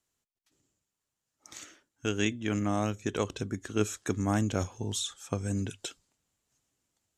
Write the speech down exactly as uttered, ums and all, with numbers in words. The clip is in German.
Regional wird auch der Begriff Gemeindehaus verwendet.